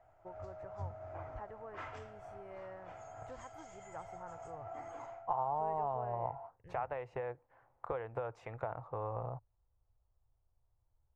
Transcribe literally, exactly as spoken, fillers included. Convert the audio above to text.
播歌之后，他就会出一些就他自己比较喜欢的歌，哦，所以就会、嗯、夹带一些个人的情感和